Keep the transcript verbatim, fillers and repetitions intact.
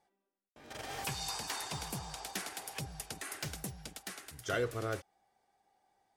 Jayapara